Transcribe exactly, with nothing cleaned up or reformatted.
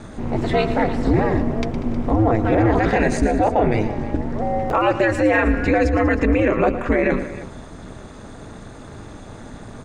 It's the twenty-first. Oh my goodness, that kind of snuck up on me. Oh, look, there's the, um, do you guys remember at the meetup? Look, creative.